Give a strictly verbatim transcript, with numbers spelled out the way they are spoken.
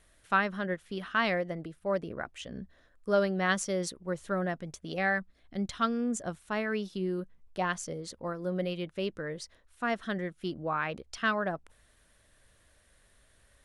five hundred feet higher than before the eruption. Glowing masses were thrown up into the air, and tongues of fiery hue gases or illuminated vapors five hundred feet wide towered up.